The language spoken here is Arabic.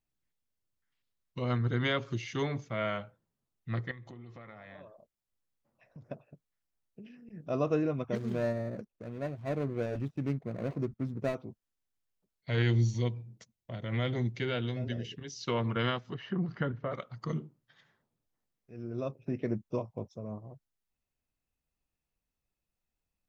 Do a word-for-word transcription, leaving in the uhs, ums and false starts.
وقام رميها في وشهم فالمكان كله فرقع يعني. اه. اللقطة دي لما كان آه، كان رايح يحارب آه، جيسي بينكمان او ياخد الفلوس بتاعته. أيوه بالظبط، فرمى لهم كده قال لا لهم دي لا، مش ميسي، وقام رميها في وشهم المكان فرقع كله. اللقطة دي كانت تحفة بصراحة.